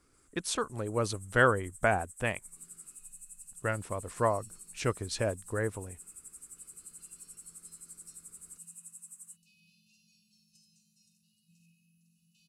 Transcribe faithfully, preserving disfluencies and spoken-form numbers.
It certainly was a very bad thing. Grandfather Frog shook his head gravely.